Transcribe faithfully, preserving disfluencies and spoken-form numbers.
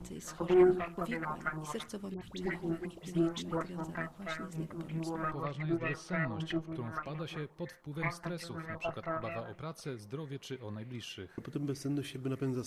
z chorym powikłań i sercowo-naczyniowych, i licznych związanych właśnie z niedoborem. Poważna jest bezsenność, w którą wpada się pod wpływem stresów, np. obawa o pracę, zdrowie czy o najbliższych. Potem bezsenność jakby napędza